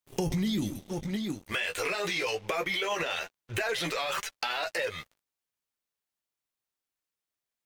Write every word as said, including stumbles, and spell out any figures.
Opnieuw, opnieuw met Radio Babylona duizend acht A M.